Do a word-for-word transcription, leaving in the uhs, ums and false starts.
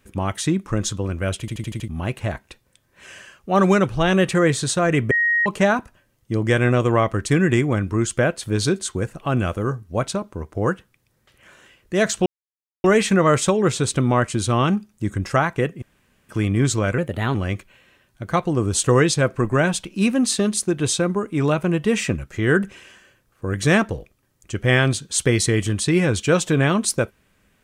Moxie, Principal Investigator Mike Hecht. Want to win a Planetary Society baseball cap? You'll get another opportunity when Bruce Betts visits with another What's Up report. The exploration of our solar system marches on. You can track it in the weekly newsletter, the downlink. A couple of the stories have progressed even since the December eleventh edition appeared. For example, Japan's space agency has just announced that